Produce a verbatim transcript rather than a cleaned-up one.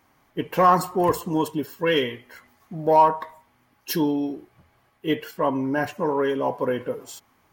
It transports mostly freight brought to it from national rail operators.